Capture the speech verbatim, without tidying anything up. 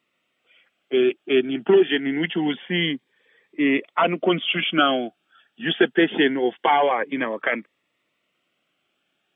uh, an implosion in which we will see uh, unconstitutional usurpation of power in our country.